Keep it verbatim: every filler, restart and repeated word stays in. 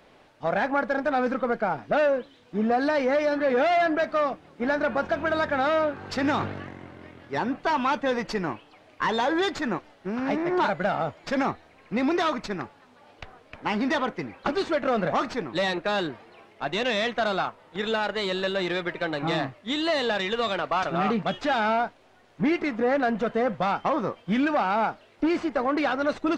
ಅವ್ರು ಯಾಕೆ ಮಾಡ್ತಾರೆ ಅಂತ ನಾವ್ ಎದುರ್ಕೋಬೇಕಾ? ಇಲ್ಲೆಲ್ಲ ಏ ಅಂದ್ರೆ ಏ ಅನ್ಬೇಕು, ಇಲ್ಲಾಂದ್ರೆ ಬದುಕಕ್ ಬಿಡಲ್ಲ ಕಣ. ಚಿನ್ನು ಎಂತ ಮಾತು ಹೇಳಿದಿ ಚಿನ್ನು, ಐ ಲವ್ ಯು ಚಿನ್ನು. ಬಿಡ ಚಿನ್ನು, ನೀ ಮುಂದೆ ಹೋಗು ಚಿನ್ನು, ನಾನ್ ಹಿಂದೆ ಬರ್ತೀನಿ. ಅದು ಸ್ವೆಟರ್ ಅಂದ್ರೆ ಹೋಗ್ ಚಿನ್ನು. ಲೇ ಅಂಕಲ್, ಅದೇನೋ ಹೇಳ್ತಾರಲ್ಲ, ಇರ್ಲಾರ್ದೆ ಎಲ್ಲೆಲ್ಲೋ ಇರುವೆ ಬಿಟ್ಕೊಂಡಂಗೆ ಇಲ್ಲೇ ಎಲ್ಲಾರು ಇಳಿದೋಗೋಣ ಬಾರ. ಬಚ್ಚ ಮೀಟ್ ಇದ್ರೆ ನನ್ ಜೊತೆ ಬಾ. ಹೌದು ಇಲ್ವಾ? ಟಿ ಸಿ ತಗೊಂಡು ಯಾವ್ದನ್ನ ಸ್ಕೂಲ್